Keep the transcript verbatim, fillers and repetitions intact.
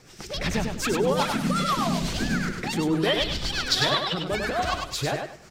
가자. 좋아. 좋은데? 자, 한 번 더. 자.